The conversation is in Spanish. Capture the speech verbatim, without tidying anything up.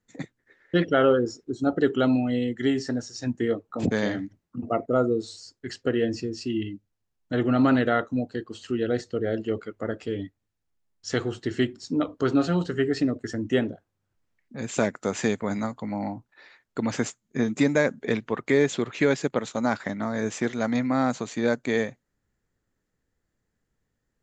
Sí, claro, es, es una película muy gris en ese sentido, como Sí, que comparte las dos experiencias y de alguna manera como que construye la historia del Joker para que se justifique, no, pues no se justifique, sino que se entienda. exacto, sí, pues, ¿no? Como, como se es- entienda el por qué surgió ese personaje, ¿no? Es decir, la misma sociedad que